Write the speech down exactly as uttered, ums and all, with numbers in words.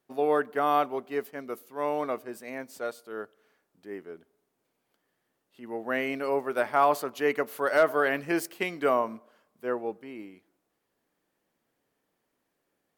The Lord God will give him the throne of his ancestor David. He will reign over the house of Jacob forever, and his kingdom there will be